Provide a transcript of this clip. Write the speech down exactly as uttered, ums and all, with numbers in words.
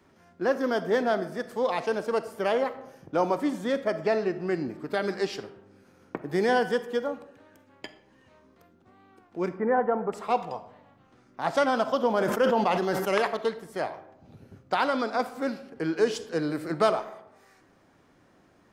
لازم ادهنها من الزيت فوق عشان اسيبها تستريح. لو ما فيش زيت هتجلد منك وتعمل قشره. ادهنيها زيت كده واركنيها جنب اصحابها عشان هناخدهم هنفردهم بعد ما يستريحوا تلت ساعه. تعالى اما نقفل القشط البلح.